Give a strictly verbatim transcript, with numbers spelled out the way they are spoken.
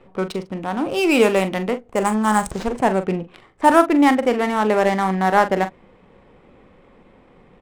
Upload చేస్తుంటాను. ఈ వీడియోలో ఏంటంటే తెలంగాణ స్పెషల్ సర్వపిండి. సర్వపిండి అంటే తెలియని వాళ్ళు ఎవరైనా ఉన్నారా? తెల